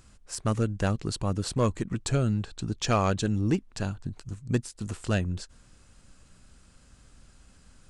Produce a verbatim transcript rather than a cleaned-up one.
Smothered doubtless by the smoke, it returned to the charge and leaped out into the midst of the flames.